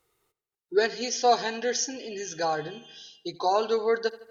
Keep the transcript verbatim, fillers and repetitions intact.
When he saw Henderson in his garden, he called over the